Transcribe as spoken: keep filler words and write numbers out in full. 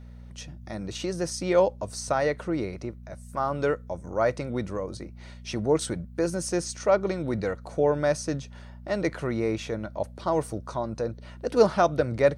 and she's the C E O of Saya Creative, a founder of Writing with Rosie. She works with businesses struggling with their core message and the creation of powerful content that will help them get